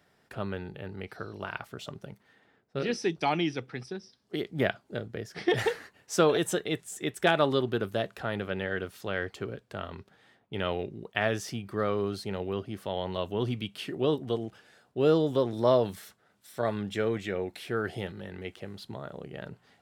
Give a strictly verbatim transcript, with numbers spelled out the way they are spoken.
come and, and make her laugh or something. So, did you just say Donnie is a princess? Yeah, uh, basically. So it's a, it's it's got a little bit of that kind of a narrative flair to it. Um, you know, as he grows, you know, will he fall in love? Will he be cu- will the will the love from JoJo cure him and make him smile again?